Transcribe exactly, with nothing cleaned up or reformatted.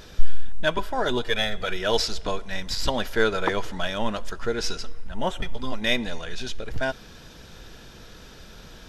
Now before I look at anybody else's boat names, it's only fair that I offer my own up for criticism. Now most people don't name their lasers, but I found